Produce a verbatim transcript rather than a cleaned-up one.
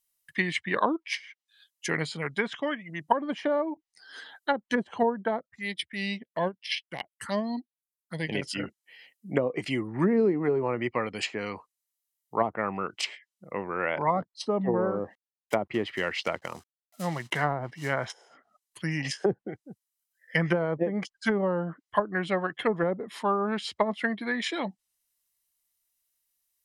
P H P Arch. Join us in our Discord. You can be part of the show at discord dot p h p arch dot com. I think and that's if you, it. No, if you really, really want to be part of the show, rock our merch over at rock some merch dot p h p arch dot com. Oh my God, yes, please. And uh, yeah. Thanks to our partners over at CodeRabbit for sponsoring today's show.